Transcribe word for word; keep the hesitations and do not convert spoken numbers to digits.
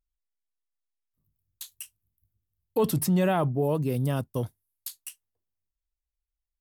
Otu tinyere abụọ ga-enye atọ.